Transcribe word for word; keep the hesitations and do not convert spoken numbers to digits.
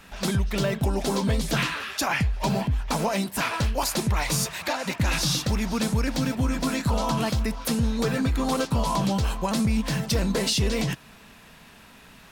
Me looking like Kolo Kolo Menta. Chai, omo, I want enter. What's the price? Got the cash. Booty, booty, booty, booty, booty, booty, come like the thing where they make me wanna come. One be Jembe Shiri.